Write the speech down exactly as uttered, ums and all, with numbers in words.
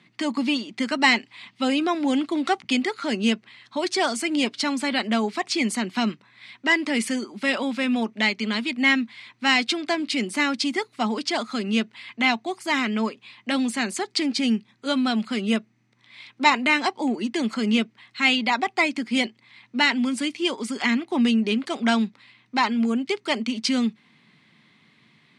Thưa quý vị, thưa các bạn, với mong muốn cung cấp kiến thức khởi nghiệp, hỗ trợ doanh nghiệp trong giai đoạn đầu phát triển sản phẩm, Ban Thời sự vê o vê một Đài Tiếng Nói Việt Nam và Trung tâm Chuyển giao tri thức và hỗ trợ khởi nghiệp Đại học Quốc gia Hà Nội đồng sản xuất chương trình Ươm mầm khởi nghiệp. Bạn đang ấp ủ ý tưởng khởi nghiệp hay đã bắt tay thực hiện? Bạn muốn giới thiệu dự án của mình đến cộng đồng? Bạn muốn tiếp cận thị trường?